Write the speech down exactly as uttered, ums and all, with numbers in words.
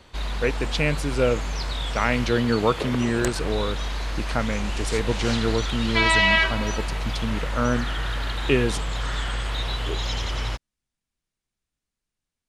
right? The chances of dying during your working years or becoming disabled during your working years and unable to continue to earn is